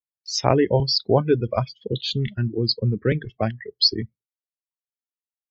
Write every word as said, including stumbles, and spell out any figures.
Sally Aw squandered the vast fortune and was on the brink of bankruptcy.